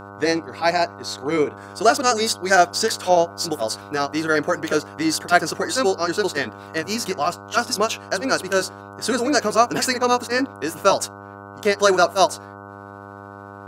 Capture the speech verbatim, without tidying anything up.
then your hi-hat is screwed. So last but not least, we have six tall cymbal fells. Now, these are very important because these protect and support your cymbal on your cymbal stand. And these get lost just as much as wing nuts because as soon as the wing nut comes off, the next thing to come off the stand is the felt. You can't play without felt.